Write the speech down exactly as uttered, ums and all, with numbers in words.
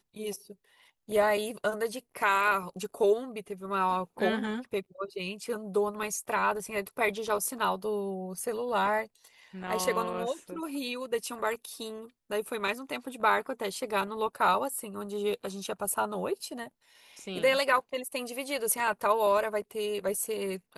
Isso. E aí anda de carro, de Kombi, teve uma Kombi Aham. que pegou a gente, andou numa estrada, assim, aí tu perde já o sinal do celular. Aí chegou num Nossa. outro rio, daí tinha um barquinho, daí foi mais um tempo de barco até chegar no local, assim, onde a gente ia passar a noite, né? E daí é Sim. legal porque eles têm dividido, assim, ah, tal hora vai ter, vai ser